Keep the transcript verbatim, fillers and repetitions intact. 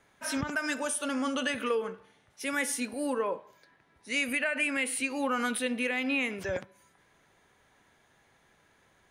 Ragazzi, mandami questo nel mondo dei cloni. Sì, ma è sicuro. Sì, fidati di me, è sicuro, non sentirai niente.